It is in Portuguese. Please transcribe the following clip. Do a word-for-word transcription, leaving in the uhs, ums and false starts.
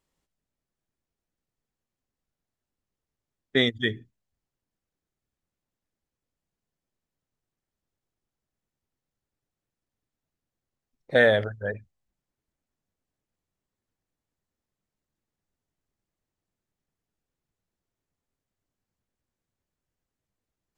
Sim, sim. É, é verdade.